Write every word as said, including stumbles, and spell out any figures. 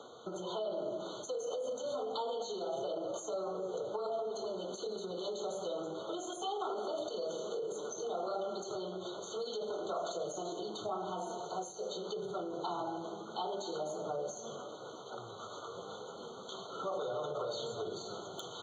to him. So it's, it's a different energy, I think. So working between the two is really interesting. But it's the same on the fiftieth. It's, you know, working between three different doctors, and each one has, has such a different um, energy, I suppose. Lovely. Another question, please.